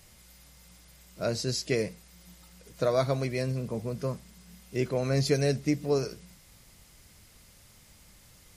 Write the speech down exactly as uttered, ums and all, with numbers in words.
Así es que trabaja muy bien en conjunto. Y como mencioné, el tipo